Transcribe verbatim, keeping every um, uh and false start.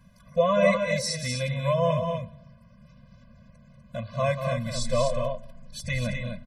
Why is stealing wrong? And how can you stop stealing?